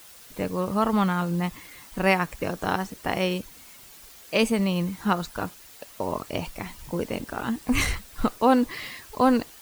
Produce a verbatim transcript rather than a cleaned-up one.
joku hormonaalinen reaktio taas, että ei, ei se niin hauska ole ehkä kuitenkaan. on, on